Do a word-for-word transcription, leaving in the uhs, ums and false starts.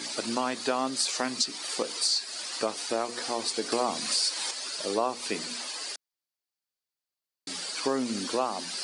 At my dance frantic foot doth thou cast a glance, a laughing, thrown glance?